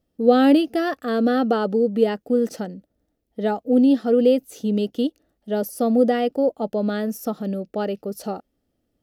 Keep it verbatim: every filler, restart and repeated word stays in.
वाणीका आमाबाबु व्याकुल छन् र उनीहरूले छिमेकी र समुदायको अपमान सहनु परेको छ।